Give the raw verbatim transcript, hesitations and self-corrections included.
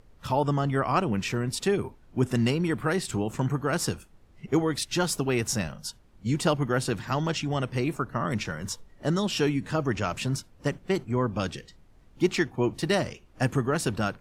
Call them on your auto insurance too, with the Name Your Price tool from Progressive. It works just the way it sounds. You tell Progressive how much you want to pay for car insurance, and they'll show you coverage options that fit your budget. Get your quote today at progressive dot com.